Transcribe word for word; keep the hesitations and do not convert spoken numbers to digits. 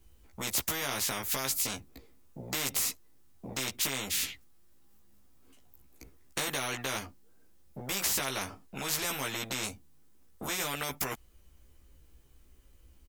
with prayers and fasting, date dey change. Eid al-Adha, big Salah, Muslim holiday wey honour Prophet